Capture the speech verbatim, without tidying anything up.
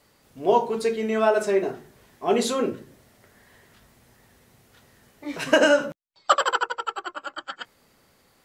म कुच्चो किन्नेवाला छैन। अनि सुन